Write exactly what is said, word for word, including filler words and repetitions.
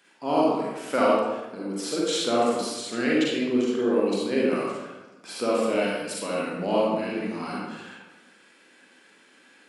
Ollie felt that with such stuff as the strange English girl was made of, stuff that, in spite of Maud Manningham,